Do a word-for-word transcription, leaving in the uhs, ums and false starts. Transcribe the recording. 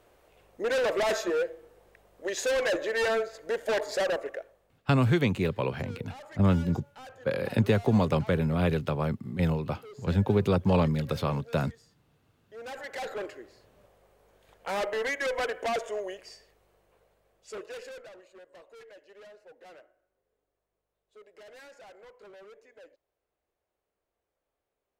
Middle of last year, we saw Nigerians bid for South Africa. Hän on hyvin kilpailuhenkinen. Hän on, niin kuin, en tiedä kummalta on perinnyt, äidiltä vai minulta. Voisin kuvitella, että molemmilta saanut tämän. In African countries, I have been reading over the past two weeks suggestion that we should evacuate Nigerians from Ghana. So the Ghanaians are not tolerating Nigeria.